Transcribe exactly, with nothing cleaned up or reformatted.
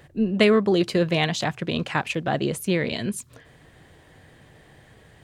They were believed to have vanished after being captured by the Assyrians.